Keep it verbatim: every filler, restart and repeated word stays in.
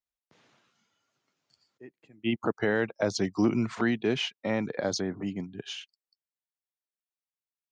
It can be prepared as a gluten-free dish and as a vegan dish.